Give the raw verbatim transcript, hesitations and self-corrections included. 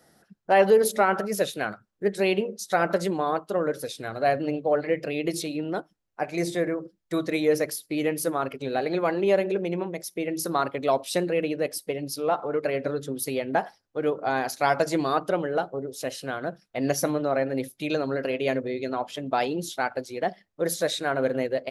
അതായത് ഒരു സ്ട്രാറ്റജി സെഷനാണ്, ഇത് ട്രേഡിംഗ് സ്ട്രാറ്റജി മാത്രമുള്ള ഒരു സെഷനാണ്. അതായത് നിങ്ങൾക്ക് ഓൾറെഡി ട്രേഡ് ചെയ്യുന്ന അറ്റ്ലീസ്റ്റ് ഒരു ടു ത്രീ ഇയേഴ്സ് എക്സ്പീരിയൻസ് മാർക്കറ്റിലുള്ള, അല്ലെങ്കിൽ വൺ ഇയർ എങ്കിലും മിനിമം എക്സ്പീരിയൻസ് മാർക്കറ്റിൽ ഓപ്ഷൻ ട്രേഡ് ചെയ്ത എക്സ്പീരിയൻസ് ഉള്ള ഒരു ട്രേഡർ ചൂസ് ചെയ്യേണ്ട ഒരു സ്ട്രാറ്റജി മാത്രമുള്ള ഒരു സെഷനാണ്. എൻ എസ് എം എന്ന് പറയുന്ന നിഫ്റ്റിയിൽ നമ്മൾ ട്രേഡ് ചെയ്യാൻ ഉപയോഗിക്കുന്ന ഓപ്ഷൻ ബൈയിങ് സ്ട്രാറ്റജിയുടെ ഒരു സെഷനാണ് വരുന്നത്. ഇത്